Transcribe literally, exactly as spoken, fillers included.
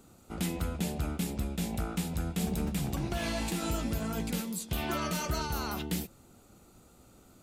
American Americans, rah, rah, rah.